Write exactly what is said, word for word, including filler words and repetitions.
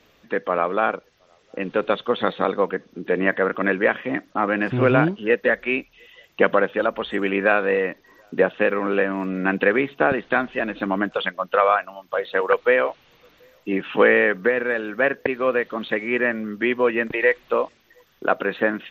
para hablar, entre otras cosas, algo que tenía que ver con el viaje a Venezuela, uh-huh. y hete aquí que apareció la posibilidad de, de hacer un, una entrevista a distancia. En ese momento se encontraba en un país europeo y fue ver el vértigo de conseguir en vivo y en directo la presencia